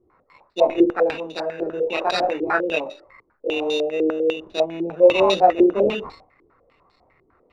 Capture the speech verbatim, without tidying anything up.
que aplica la Junta de Andalucía para apoyarlo. Eh, son mujeres valientes